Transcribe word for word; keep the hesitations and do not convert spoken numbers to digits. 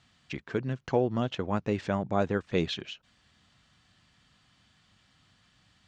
You couldn't have told much of what they felt by their faces.